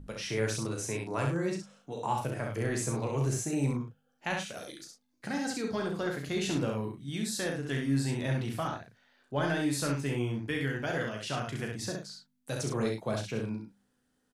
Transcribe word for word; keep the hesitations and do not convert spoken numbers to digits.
but share some of the same libraries will often have very similar or the same hash values. Can I ask you a point of clarification, though? You said that they're using M D five. Why not use something bigger and better like S H A two fifty-six? That's a great question.